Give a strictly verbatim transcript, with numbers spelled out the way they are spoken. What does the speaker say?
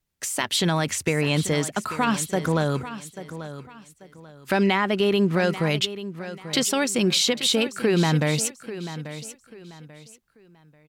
Exceptional experiences across the globe. From navigating brokerage to sourcing ship-shape crew members.